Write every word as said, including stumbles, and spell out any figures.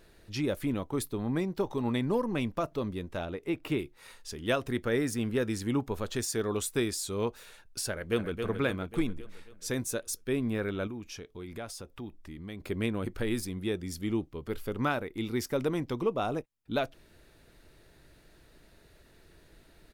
fino a questo momento con un enorme impatto ambientale e che, se gli altri paesi in via di sviluppo facessero lo stesso, sarebbe un bel problema. Quindi, senza spegnere la luce o il gas a tutti, men che meno ai paesi in via di sviluppo, per fermare il riscaldamento globale, la